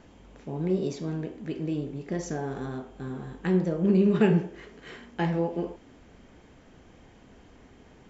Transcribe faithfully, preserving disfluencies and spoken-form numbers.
for me is one week weekly because uh uh I'm the only one I will